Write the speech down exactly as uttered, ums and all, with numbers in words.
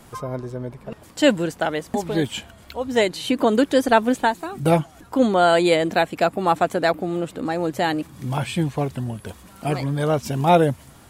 Să analize medicale. Ce vârstă aveți? optzeci. optzeci. Și conduceți la vârsta asta? Da. Cum e în trafic acum față de acum, nu știu, mai mulți ani? Mașini foarte multe. Aglomerație mare,